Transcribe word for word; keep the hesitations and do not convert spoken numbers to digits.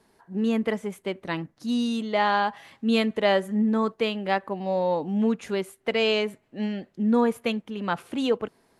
mientras esté tranquila, mientras no tenga como mucho estrés, mm, no esté en clima frío,